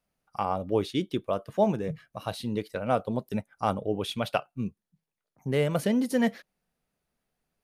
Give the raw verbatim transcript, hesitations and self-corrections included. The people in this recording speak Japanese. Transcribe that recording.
あの、ボイシーっていうプラットフォームで、ま、発信できたらなと思ってね、あの、応募しました。うん。で、ま、先日ね